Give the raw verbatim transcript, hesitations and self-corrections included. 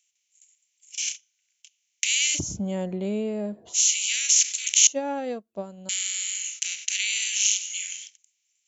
Песня Лепс. Я скучаю по нам по-прежнему.